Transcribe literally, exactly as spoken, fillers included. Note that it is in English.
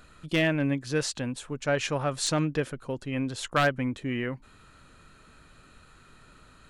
began an existence which I shall have some difficulty in describing to you.